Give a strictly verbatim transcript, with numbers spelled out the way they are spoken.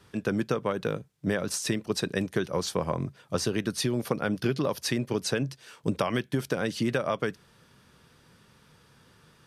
der Mitarbeiter mehr als zehn Prozent Entgeltausfall haben. Also Reduzierung von einem Drittel auf zehn Prozent und damit dürfte eigentlich jeder Arbeitgeber